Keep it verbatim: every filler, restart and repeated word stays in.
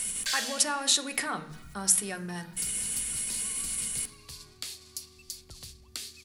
At what hour shall we come? Asked the young man.